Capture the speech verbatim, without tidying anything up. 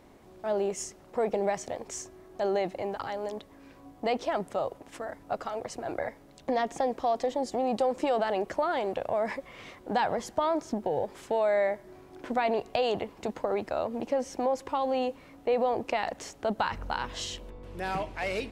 or at least Puerto Rican residents that live in the island, they can't vote for a Congress member. In that sense, politicians really don't feel that inclined or that responsible for providing aid to Puerto Rico, because most probably they won't get the backlash. Now, I hate